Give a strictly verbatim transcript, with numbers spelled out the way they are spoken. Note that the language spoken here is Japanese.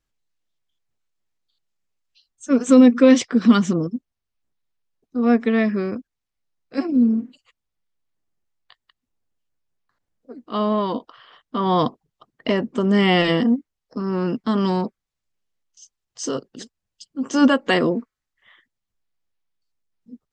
そ、そんな詳しく話すの？ワークライフ。うん。ああ、ああ、えっとね、うん、あの、つ、普通だったよ。